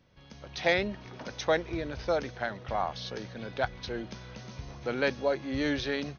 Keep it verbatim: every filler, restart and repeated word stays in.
a ten, a twenty and a thirty pound class, so you can adapt to the lead weight you're using,